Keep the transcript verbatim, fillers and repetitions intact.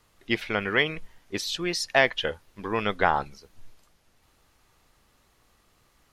Geflon Rhin is Swiss actor Bruno Ganz.